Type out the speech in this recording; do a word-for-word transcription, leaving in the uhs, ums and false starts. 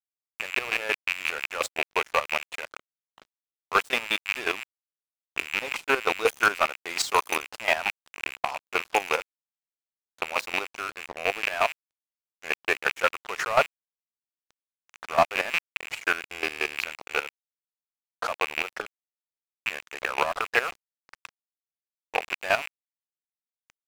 and go ahead and use our adjustable push rod length checker. First thing you need to do is make sure the lifter is on a base circle of the cam with an opposite full lift. So once the lifter is all the way down, we're going to take our checker push rod, drop it in, make sure it is into the cup of the lifter. We're going to take our rocker pair, bolt it down,